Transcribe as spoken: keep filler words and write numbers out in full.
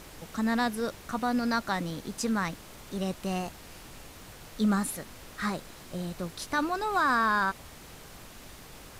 必ずカバンの中にいちまい入れています。はい。えーと着たものは